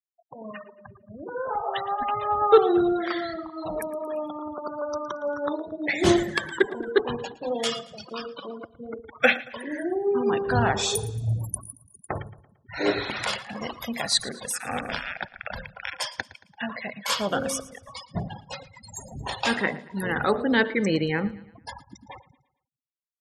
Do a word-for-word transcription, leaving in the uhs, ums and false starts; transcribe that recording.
Oh my gosh. I didn't think I screwed this on. Okay, hold on a second. Okay, I'm going to open up your medium.